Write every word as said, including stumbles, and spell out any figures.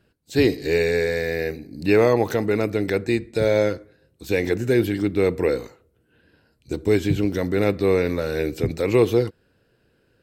Sí, eh, llevábamos campeonato en Catita, o sea, en Catita hay un circuito de prueba. Después se hizo un campeonato en, la, en Santa Rosa.